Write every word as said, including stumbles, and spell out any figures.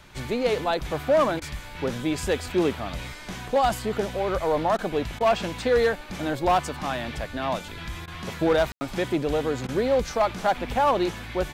V eight-like performance with V six fuel economy. Plus, you can order a remarkably plush interior, and there's lots of high-end technology. The Ford F one fifty delivers real truck practicality with